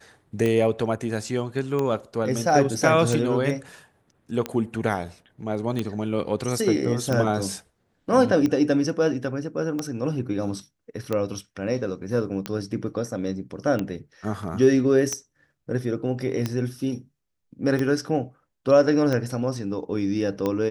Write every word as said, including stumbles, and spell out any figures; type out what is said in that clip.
de automatización, que es lo actualmente Exacto, buscado, exacto. O sea, yo sino creo en que lo cultural, más bonito, como en los otros sí, aspectos exacto. más... No, y, tam- y ta- y también se puede, y también se puede hacer más tecnológico, digamos, explorar otros planetas, lo que sea, como todo ese tipo de cosas también es importante. Yo Ajá. digo es, me refiero como que ese es el fin, me refiero es como toda la tecnología que estamos haciendo hoy día, todo lo